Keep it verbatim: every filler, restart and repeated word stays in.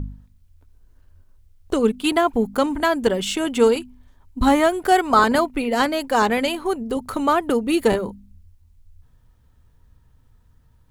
તુર્કીના ભૂકંપના દૃશ્યો જોઈ ભયંકર માનવ પીડાને કારણે હું દુઃખમાં ડૂબી ગયો.